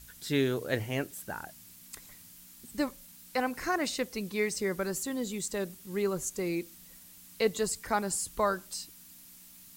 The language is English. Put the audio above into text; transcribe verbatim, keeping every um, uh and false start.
to enhance that. The and I'm kind of shifting gears here, but as soon as you said real estate, it just kind of sparked